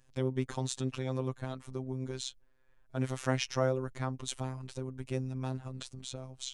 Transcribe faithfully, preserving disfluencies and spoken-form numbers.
They would be constantly on the lookout for the Woongas, and if a fresh trail or a camp was found, they would begin the manhunt themselves.